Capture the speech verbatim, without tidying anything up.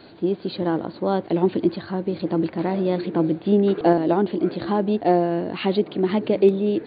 السياسي، شراء الأصوات، العنف الانتخابي، خطاب الكراهية، الخطاب الديني، العنف الانتخابي، حاجات كما هكا اللي